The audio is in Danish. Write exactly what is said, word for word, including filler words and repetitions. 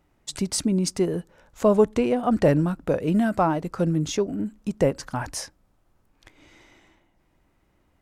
Justitsministeriet for at vurdere, om Danmark bør indarbejde konventionen i dansk ret.